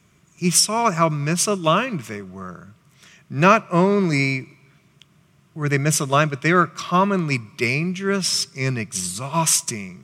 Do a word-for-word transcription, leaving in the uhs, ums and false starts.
he saw how misaligned they were. Not only were they misaligned, but they were commonly dangerous and exhausting.